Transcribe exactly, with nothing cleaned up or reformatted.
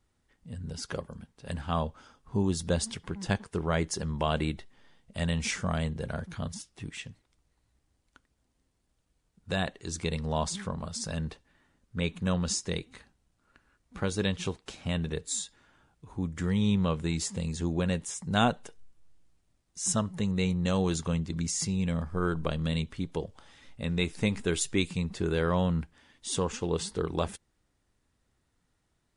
in this government, and how who is best to protect the rights embodied and enshrined in our Constitution. That is getting lost from us, and make no mistake, presidential candidates who dream of these things, who when it's not something they know is going to be seen or heard by many people, and they think they're speaking to their own socialist or left